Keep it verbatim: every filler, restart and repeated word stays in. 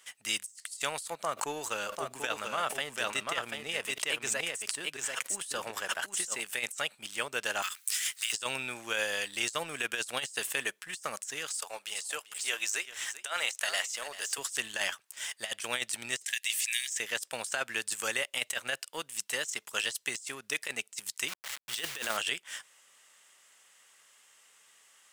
Des discussions sont en cours euh, au gouvernement afin de déterminer avec exactitude où seront répartis ces vingt-cinq millions de dollars. Les zones où, euh, les zones où le besoin se fait le plus sentir seront bien sûr priorisées dans l'installation de tours cellulaires. L'adjoint du ministre des Finances et responsable du volet Internet haute vitesse et projets spéciaux de connectivité, Gilles Bélanger,